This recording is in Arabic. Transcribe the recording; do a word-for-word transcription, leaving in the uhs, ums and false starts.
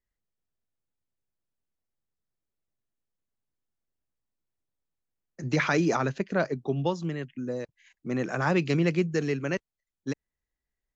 دي حقيقة على فكرة، الجمباز من ال... من الألعاب الجميلة جدا للبنات.